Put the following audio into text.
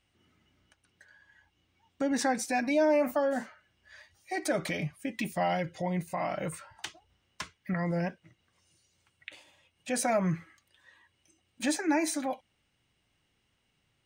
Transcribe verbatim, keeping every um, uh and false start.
But besides that, the Iron Fire, it's okay. fifty-five point five and all that. Just, um, just a nice little